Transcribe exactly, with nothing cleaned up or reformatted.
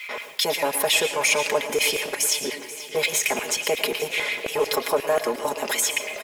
qui avait un fâcheux penchant pour les défis impossibles, les risques à moitié calculés et autres promenades au bord d'un précipice.